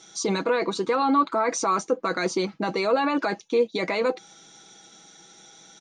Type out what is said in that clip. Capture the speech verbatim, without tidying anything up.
Sime praegused jalanood kaheksa aastat tagasi, nad ei ole veel katki ja käivad